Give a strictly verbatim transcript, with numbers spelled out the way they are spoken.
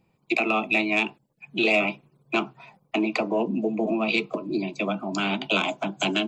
ตลอดระยะแลเนาะอันนี้ก็บ่บ่บ่ว่าเหตุผลอีหยังจะว่าออกมาหลายปานนั้น